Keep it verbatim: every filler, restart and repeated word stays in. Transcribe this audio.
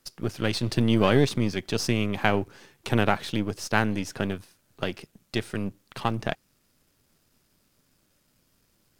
with relation to new Irish music, just seeing how can it actually withstand these kind of like different contexts.